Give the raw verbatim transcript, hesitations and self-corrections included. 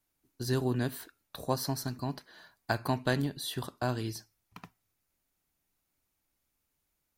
zéro neuf, trois cent cinquante à Campagne-sur-Arize